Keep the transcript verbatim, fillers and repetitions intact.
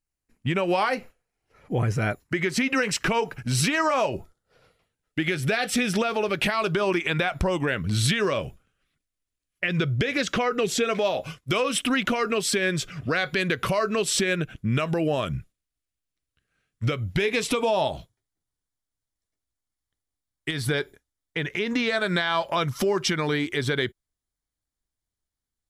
You know why? Why is that? Because he drinks Coke zero. Because that's his level of accountability in that program. Zero. And the biggest cardinal sin of all, those three cardinal sins wrap into cardinal sin number one. The biggest of all is that in Indiana now, unfortunately, is at a